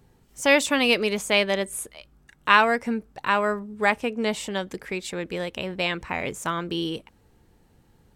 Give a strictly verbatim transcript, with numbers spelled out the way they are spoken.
Sarah's trying to get me to say that it's our com- our recognition of the creature would be like a vampire zombie.